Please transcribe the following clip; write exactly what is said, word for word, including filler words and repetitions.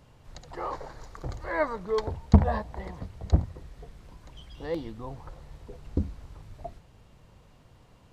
Go. There's a good one. God damn it. There you go.